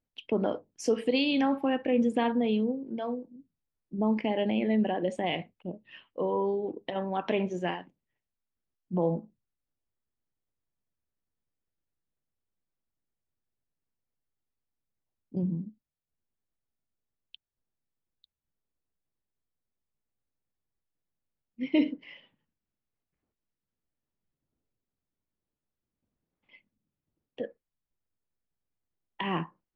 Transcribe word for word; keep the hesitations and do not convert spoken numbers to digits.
Tipo, não, sofri e não foi aprendizado nenhum, não, não quero nem lembrar dessa época. Ou é um aprendizado. Bom, uhum, ah.